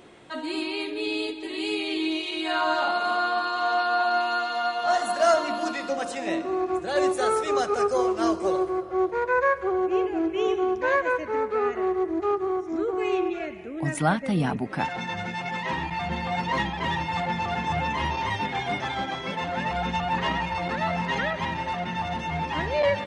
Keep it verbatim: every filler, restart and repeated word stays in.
Dimitrija! Aj, zdravi budi, domaćine! Zdravica svima tako naokolo. Vino pivu dvadeset drugara. Sluga im je Dunav... Od Zlata jabuka.